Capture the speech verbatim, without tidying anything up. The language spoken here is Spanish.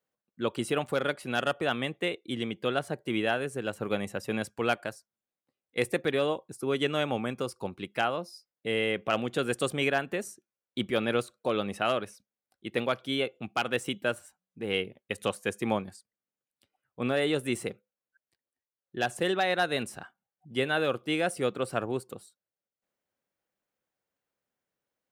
lo que hicieron fue reaccionar rápidamente y limitó las actividades de las organizaciones polacas. Este periodo estuvo lleno de momentos complicados eh, para muchos de estos migrantes y pioneros colonizadores. Y tengo aquí un par de citas de estos testimonios. Uno de ellos dice: la selva era densa, llena de ortigas y otros arbustos.